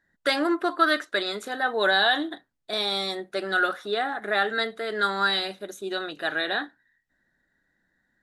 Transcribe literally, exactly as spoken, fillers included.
Tengo un poco de experiencia laboral en tecnología. Realmente no he ejercido mi carrera.